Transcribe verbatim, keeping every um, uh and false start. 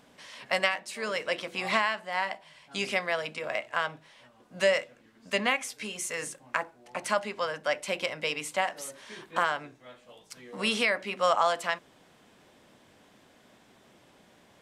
And that truly, like if you have that, you can really do it. Um, the the next piece is I, I tell people to like take it in baby steps. Um, we hear people all the time.